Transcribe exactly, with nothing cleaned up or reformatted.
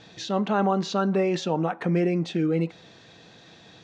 sometime on Sunday, so I'm not committing to any